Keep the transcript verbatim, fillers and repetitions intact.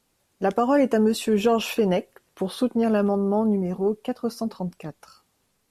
La parole est à Monsieur Georges Fenech, pour soutenir l'amendement numéro quatre cent trente-quatre.